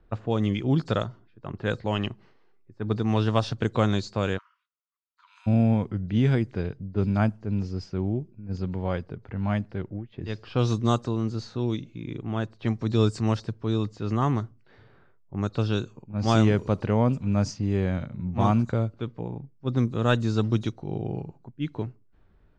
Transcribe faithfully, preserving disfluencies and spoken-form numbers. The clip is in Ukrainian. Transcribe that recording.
марафонів і ультра, чи там триатлонів. І це буде, може, ваша прикольна історія. Тому бігайте, донатьте на ЗСУ, не забувайте, приймайте участь. Якщо задонатили на ЗСУ і маєте чим поділитися, можете поділитися з нами. Ми теж у нас маємо... є Patreon, у нас є банка. Ми, типу, будемо раді за будь-яку копійку.